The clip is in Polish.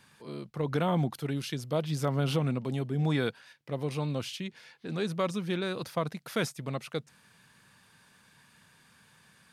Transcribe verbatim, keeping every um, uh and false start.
programu, który już jest bardziej zawężony, no bo nie obejmuje praworządności, no jest bardzo wiele otwartych kwestii, bo na przykład